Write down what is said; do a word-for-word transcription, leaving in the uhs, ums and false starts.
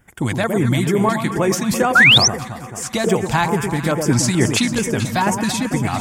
with every major marketplace and shopping cart. Schedule package pickups and see your cheapest and fastest shipping options.